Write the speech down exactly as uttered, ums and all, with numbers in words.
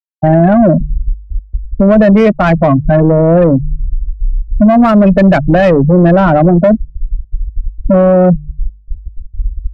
แล้วคุณว่าแดนดี้ตายก่อนใครเลยเพราะว่ามันเป็นดักได้ใช่ไหมล่ะแล้วมันก็เออ